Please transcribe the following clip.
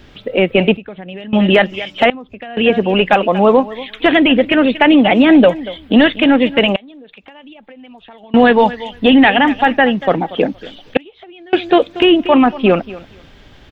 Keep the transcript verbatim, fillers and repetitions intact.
eh, científicos a nivel mundial, sabemos que cada día se publica algo nuevo. Mucha gente dice, es que nos están engañando. Y no es que nos estén engañando, es que cada día aprendemos algo nuevo y hay una gran falta de información. Pero ya sabiendo esto, ¿qué información